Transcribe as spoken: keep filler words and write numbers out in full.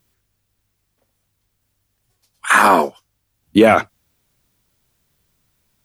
Wow. Yeah.